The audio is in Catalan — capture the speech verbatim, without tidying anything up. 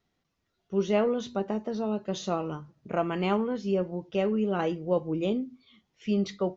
Poseu les patates a la cassola, remeneu-les i aboqueu-hi l'aigua bullent fins que ho